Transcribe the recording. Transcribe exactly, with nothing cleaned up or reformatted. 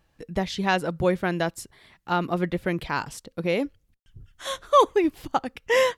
that she has a boyfriend that's um of a different caste. Okay. Holy fuck.